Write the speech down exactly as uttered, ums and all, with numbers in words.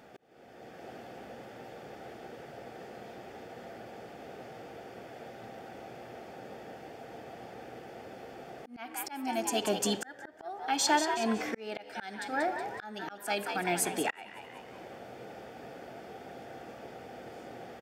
Next, I'm going to take a deeper purple eyeshadow and create a contour on the outside corners of the eye.